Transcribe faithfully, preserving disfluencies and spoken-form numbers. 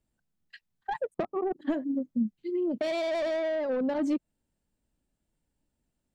そうなんですね。ええ、同じ